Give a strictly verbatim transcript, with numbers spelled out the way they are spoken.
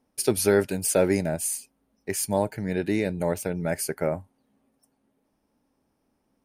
First observed in Sabinas, a small community in northern Mexico.